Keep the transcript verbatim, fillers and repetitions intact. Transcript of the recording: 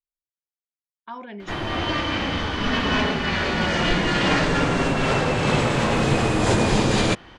Haurren eskola.